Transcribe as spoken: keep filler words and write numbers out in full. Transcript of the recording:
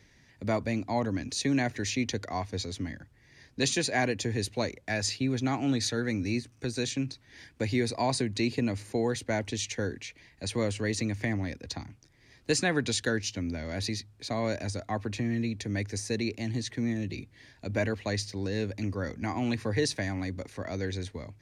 about being alderman soon after she took office as mayor. This just added to his plate, as he was not only serving these positions, but he was also deacon of Forest Baptist Church, as well as raising a family at the time. This never discouraged him, though, as he saw it as an opportunity to make the city and his community a better place to live and grow, not only for his family, but for others as well.